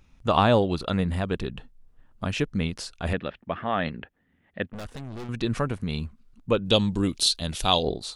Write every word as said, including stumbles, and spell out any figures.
The isle was uninhabited. My shipmates I had left behind, and nothing lived in front of me but dumb brutes and fowls.